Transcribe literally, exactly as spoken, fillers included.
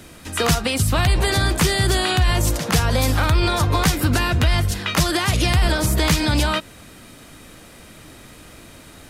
So I'll be swiping onto the rest. Darling, I'm not one for bad breath. All that yellow stain on your